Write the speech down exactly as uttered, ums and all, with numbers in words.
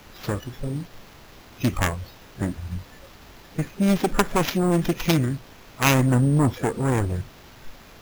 Circumstance? She paused, thinking. If he is a professional entertainer, I am the most rarely.